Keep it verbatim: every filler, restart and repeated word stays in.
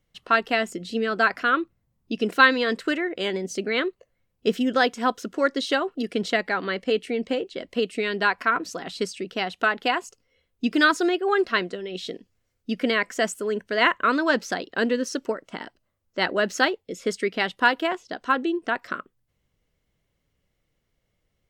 podcast at gmail dot com. You can find me on Twitter and Instagram. If you'd like to help support the show, you can check out my Patreon page at patreon dot com slash historycashpodcast. You can also make a one-time donation. You can access the link for that on the website under the support tab. That website is historycashpodcast dot podbean dot com.